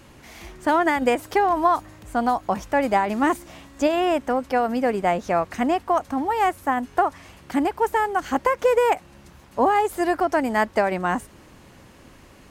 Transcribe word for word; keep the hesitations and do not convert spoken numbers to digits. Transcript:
そうなんです。今日もそのお一人であります ジェイエー 東京緑代表金子智康さんと金子さんの畑でお会いすることになっております。